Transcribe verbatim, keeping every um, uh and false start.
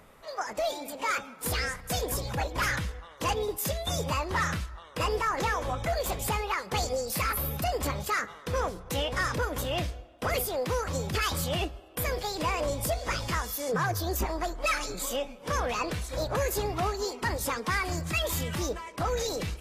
我对着干，下尽情回答，人轻易难忘。难道要我拱手相让，被你杀死战场上？不值啊不值，我醒悟已太迟，送给了你千百套丝毛裙，成为那一时。不然你无情无义，妄想把你安史地不义，